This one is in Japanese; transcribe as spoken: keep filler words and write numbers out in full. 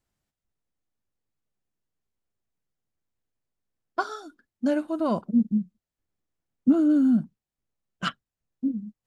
ああ、なるほど。うんうん。うんうんうん。あ、うん。